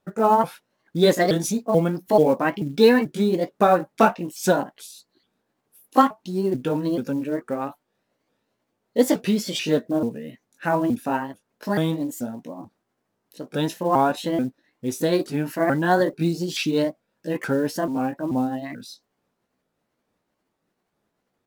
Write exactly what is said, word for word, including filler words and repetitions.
off. Yes, I didn't see Omen four, but I can guarantee that part fucking sucks. Fuck you, Dominic and jerk off. It's a piece of shit movie. Halloween five. Plain and simple. So thanks for watching. And stay tuned for another piece of shit, The Curse of Michael Myers.